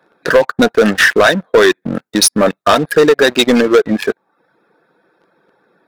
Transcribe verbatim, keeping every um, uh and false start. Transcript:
Trockneten Schleimhäuten ist man anfälliger gegenüber Infektionen.